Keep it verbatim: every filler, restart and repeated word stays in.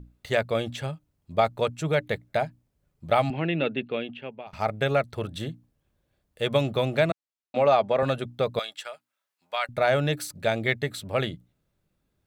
ଠିଆ କଇଁଛ ବା କଚୁଗା ଟେକ୍ଟା, ବ୍ରାହ୍ମଣୀ ନଦୀ କଇଁଛ ବା ହାର୍ଡେଲା ଥୁର୍ଜୀ, ଏବଂ ଗଙ୍ଗା ନଦୀର କୋମଳ ଆବରଣଯୁକ୍ତ କଇଁଛ ବା ଟ୍ରାୟୋନିକ୍ସ ଗାଙ୍ଗେଟିକସ୍ ଭଳି